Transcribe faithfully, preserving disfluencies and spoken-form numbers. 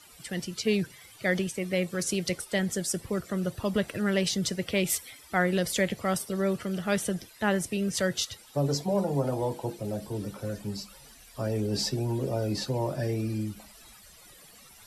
twenty-two. Gardaí say they've received extensive support from the public in relation to the case. Barry lives straight across the road from the house that, that is being searched. Well, this morning when I woke up and I pulled the curtains, I was seeing, I saw a